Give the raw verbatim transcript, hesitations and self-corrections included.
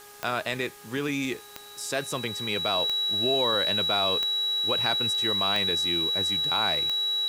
uh, and it really said something to me about war and about what happens to your mind as you as you die.